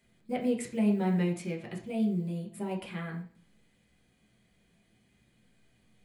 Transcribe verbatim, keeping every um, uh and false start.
Let me explain my motive as plainly as I can.